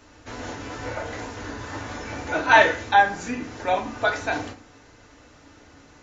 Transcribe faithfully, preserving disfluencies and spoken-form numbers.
Hi, I'm Z from Pakistan.